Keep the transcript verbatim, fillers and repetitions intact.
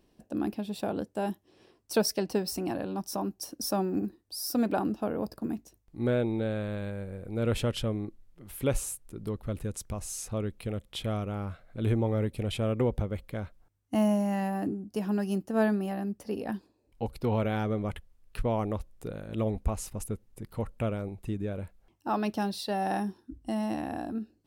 Där man kanske kör lite tröskeltusingar eller något sånt som, som ibland har återkommit. Men eh, när du har kört som flest då kvalitetspass, har du kunnat köra, eller hur många har du kunnat köra då per vecka? Eh, det har nog inte varit mer än tre. Och då har det även varit kvar något eh, långpass fast ett kortare än tidigare? Ja, men kanske eh,